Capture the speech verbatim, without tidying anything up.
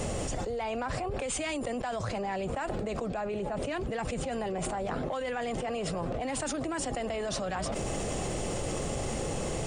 la imagen que se ha intentado generalizar de culpabilización de la afición del Mestalla o del valencianismo en estas últimas setenta y dos horas.